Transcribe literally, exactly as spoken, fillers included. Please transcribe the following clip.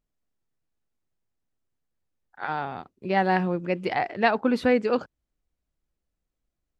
اه يا لهوي بجد، آه، لا كل شويه دي اخت.